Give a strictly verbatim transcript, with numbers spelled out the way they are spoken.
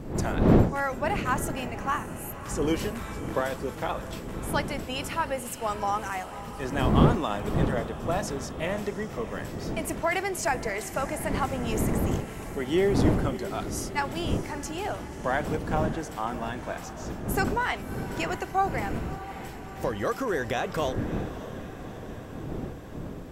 time. Or what a hassle getting to class. Solution? Briarcliff College. Selected the top business school on Long Island. Is now online with interactive classes and degree programs. And supportive instructors focused on helping you succeed. For years, you've come to us. Now we come to you. Briarcliff College's online classes. So come on, get with the program. For your career guide, call